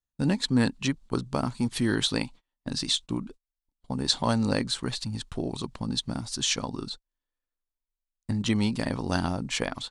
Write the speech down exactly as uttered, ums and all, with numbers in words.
The next minute Jip was barking furiously as he stood on his hind legs, resting his paws upon his master's shoulders, and Jimmy gave a loud shout.